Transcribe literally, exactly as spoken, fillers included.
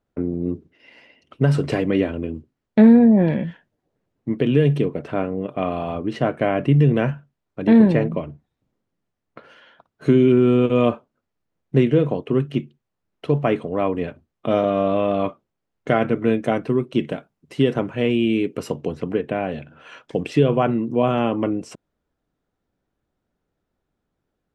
มันน่าสนใจมาอย่างหนึ่งอืมมันเป็นเรื่องเกี่ยวกับทางเอ่อวิชาการที่หนึ่งนะอันนี้ผมอืมแจ้งก่อนคือในเรื่องของธุรกิจทั่วไปของเราเนี่ยเอ่อการดำเนินการธุรกิจอะที่จะทำให้ประสบผลสำเร็จได้อะผมเชื่อวันว่ามัน